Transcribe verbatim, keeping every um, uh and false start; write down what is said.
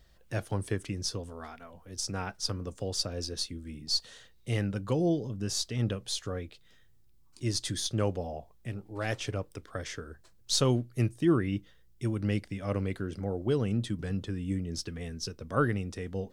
F one fifty and Silverado. It's not some of the full-size S U Vs. And the goal of this stand-up strike is to snowball and ratchet up the pressure. So in theory, it would make the automakers more willing to bend to the union's demands at the bargaining table